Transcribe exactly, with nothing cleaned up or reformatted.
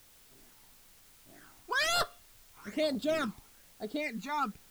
I can't jump! I can't jump!